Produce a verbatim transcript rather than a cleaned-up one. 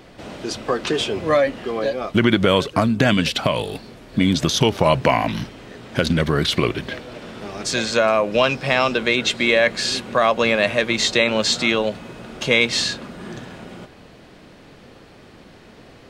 this partition right. going up. Liberty Bell's undamaged hull means the SOFAR bomb has never exploded. This is uh, one pound of H B X, probably in a heavy stainless steel case.